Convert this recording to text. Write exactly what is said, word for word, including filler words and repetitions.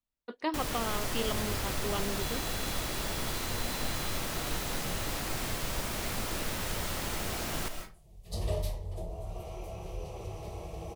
Kah apa film satuan gitu?